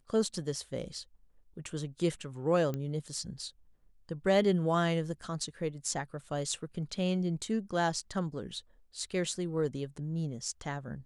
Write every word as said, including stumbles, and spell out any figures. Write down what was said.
Close to this vase, which was a gift of royal munificence, the bread and wine of the consecrated sacrifice were contained in two glass tumblers, scarcely worthy of the meanest tavern.